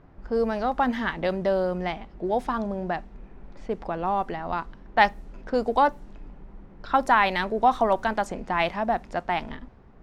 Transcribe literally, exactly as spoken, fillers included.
คือมันก็ปัญหาเดิมๆแหละกูก็ฟังมึงแบบสิบกว่ารอบแล้วอะแต่คือกูก็เข้าใจนะกูก็เคารพการตัดสินใจถ้าแบบจะแต่งอะ